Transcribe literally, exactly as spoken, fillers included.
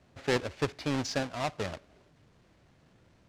fit a fifteen cent op amp.